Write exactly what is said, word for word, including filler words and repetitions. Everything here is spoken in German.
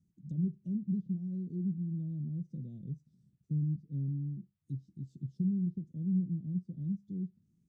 damit endlich mal irgendwie ein neuer Meister da ist. Und ähm, ich, ich, ich schummel mich jetzt auch nicht mit einem eins zu eins durch.